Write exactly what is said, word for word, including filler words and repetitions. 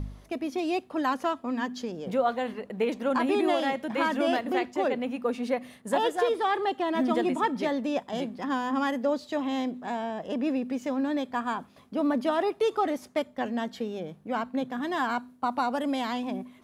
के पीछे ये खुलासा होना चाहिए, जो अगर देशद्रोह नहीं भी हो रहा है तो देशद्रोह हाँ, मैन्युफैक्चर करने की कोशिश है। एक चीज और मैं कहना चाहूँगी बहुत जल्दी, हाँ, हमारे दोस्त जो हैं एबीवीपी से, उन्होंने कहा जो मेजॉरिटी को रिस्पेक्ट करना चाहिए, जो आपने कहा ना आप पावर में आए हैं